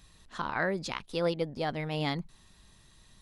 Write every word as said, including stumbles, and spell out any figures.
Har, ejaculated the other man.